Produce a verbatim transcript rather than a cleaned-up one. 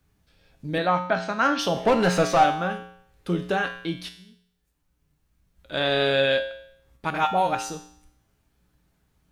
Mais leurs personnages sont pas nécessairement tout le temps écrits euh, par rapport à ça.